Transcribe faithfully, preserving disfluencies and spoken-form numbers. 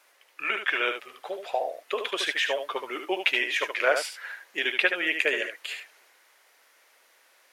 Le club comprend d'autres sections comme le hockey sur glace et le canoë-kayak.